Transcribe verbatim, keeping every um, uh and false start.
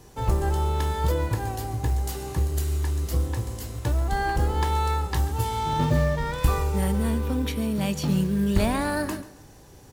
南风吹来清凉，